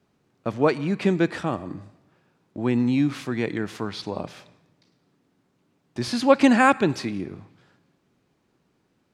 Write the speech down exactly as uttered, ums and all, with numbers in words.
of what you can become when you forget your first love. This is what can happen to you